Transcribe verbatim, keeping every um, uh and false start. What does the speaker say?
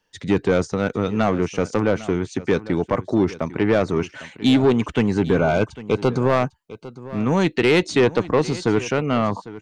где ты останавливаешься, оставляешь свой велосипед, ты его паркуешь, там привязываешь, и его никто не забирает. Это два. Ну и третье, это просто совершенно